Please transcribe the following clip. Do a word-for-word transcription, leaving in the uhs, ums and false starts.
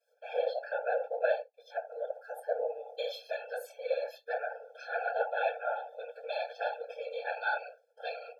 Verhältnisarbeit, wobei ich habe immer noch krass gerungen. Ich finde, das hilft, wenn man ein paar Mal dabei war und gemerkt hat, okay, die anderen bringen